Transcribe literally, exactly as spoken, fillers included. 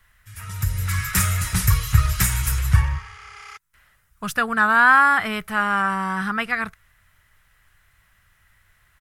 Osteguna da eta hamaikak arte